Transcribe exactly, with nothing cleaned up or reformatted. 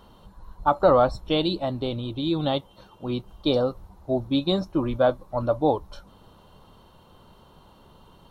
Afterwards, Terry and Danny reunite with Kale, who begins to revive on the boat.